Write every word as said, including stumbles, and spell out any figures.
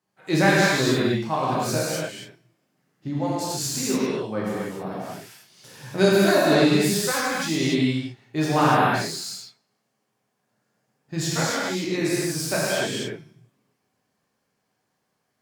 is actually part of the deception. He wants to steal away from your life. And then thirdly, his strategy is lies. His strategy is deception.